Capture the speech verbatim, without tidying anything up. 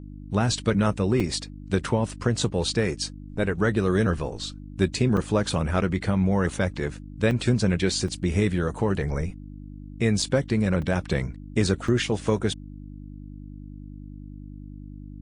Last but not the least, the twelfth principle states that at regular intervals, the team reflects on how to become more effective, then tunes and adjusts its behavior accordingly. Inspecting and adapting is a crucial focus.